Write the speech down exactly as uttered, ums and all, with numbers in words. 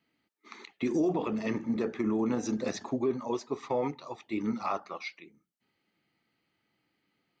Die oberen Enden der Pylone sind als Kugeln ausgeformt, auf denen Adler stehen.